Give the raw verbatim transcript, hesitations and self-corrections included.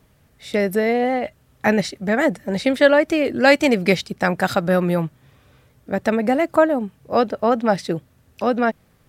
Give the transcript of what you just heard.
שזה, אנש, באמת, אנשים שלא הייתי, לא הייתי נפגשת איתם ככה ביום יום. ואתה מגלה כל יום עוד, עוד משהו, עוד משהו.